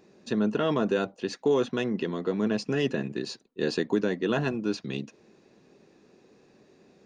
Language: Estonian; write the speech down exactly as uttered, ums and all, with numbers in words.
Käisime Draamateatris koos mängima ka mõnes näidendis ja see kuidagi lähendas meid.